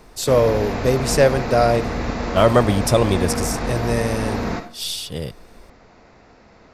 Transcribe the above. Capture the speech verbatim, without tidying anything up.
So baby seven died. I remember you telling me this, cause and then shit.